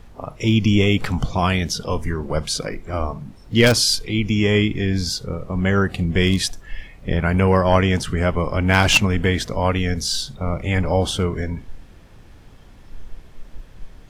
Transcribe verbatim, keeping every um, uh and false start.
uh, A D A compliance of your website. Um, yes, A D A is uh, American-based, and I know our audience, we have a, a nationally based audience uh, and also in